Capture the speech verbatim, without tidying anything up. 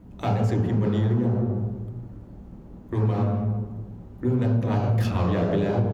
อ่านหนังสือพิมพ์วันนี้หรือยังรู้มั้ยเรื่องนั้นกลายเป็นข่าวใหญ่ไปแล้ว